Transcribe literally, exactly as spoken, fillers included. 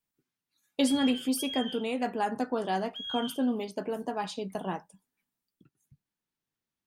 És un edifici cantoner de planta quadrada que consta només de planta baixa i terrat.